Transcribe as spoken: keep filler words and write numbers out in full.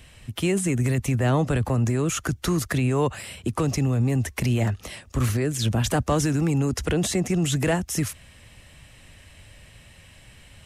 riqueza e de gratidão para com Deus que tudo criou e continuamente cria. Por vezes basta a pausa de um minuto para nos sentirmos gratos e